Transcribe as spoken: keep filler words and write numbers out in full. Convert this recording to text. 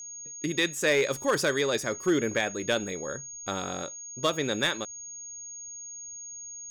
he did say, of course I realize how crude and badly done they were. Uh, loving them that much.